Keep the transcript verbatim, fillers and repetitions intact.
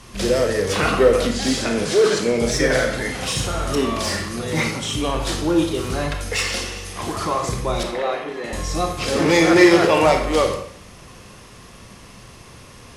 Get out of here, man. This girl keep beating me. You know what I'm saying? Oh, man. She on just waiting, man. I'm gonna call somebody and lock his ass up. Nigga, nigga come lock you up.